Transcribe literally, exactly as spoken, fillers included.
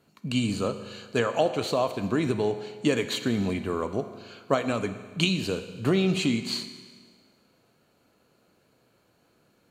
Giza. They are ultra soft and breathable, yet extremely durable. Right now, the Giza Dream Sheets